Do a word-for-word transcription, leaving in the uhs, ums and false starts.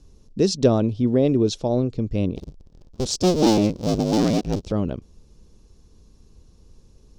This done, he ran to his fallen companion, who still lay where the lariat had thrown him.